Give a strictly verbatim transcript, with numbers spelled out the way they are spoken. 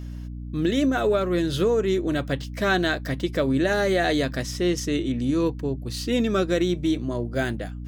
Mlima wa Rwenzori unapatikana katika wilaya ya Kasese iliyopo kusini magharibi mwa Uganda.